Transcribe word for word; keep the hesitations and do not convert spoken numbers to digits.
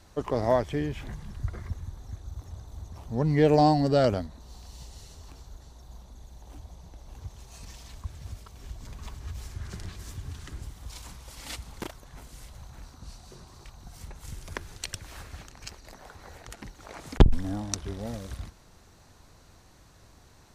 Work with horses. Wouldn't get along without them. Now as he was.